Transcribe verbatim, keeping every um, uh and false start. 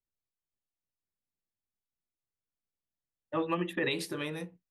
É um nome diferente também, né?